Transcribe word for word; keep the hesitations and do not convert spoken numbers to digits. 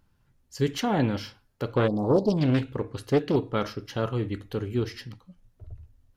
Звичайно ж, такої нагоди не міг пропустити у першу чергу Віктор Ющенко.